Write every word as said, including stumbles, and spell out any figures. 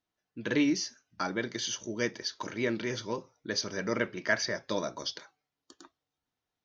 Rhys, al ver que sus juguetes corrían riesgo, les ordenó replicarse a toda costa.